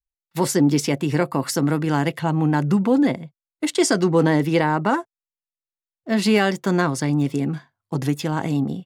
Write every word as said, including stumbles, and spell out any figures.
V osemdesiatych rokoch som robila reklamu na Dubonné. Ešte sa Dubonné vyrába? Žiaľ, to naozaj neviem, odvetila Amy.